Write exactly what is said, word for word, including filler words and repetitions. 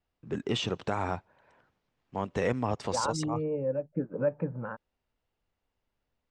بالقشر بتاعها. ما هو انت يا اما يا هتفصصها. عمي ركز ركز معايا.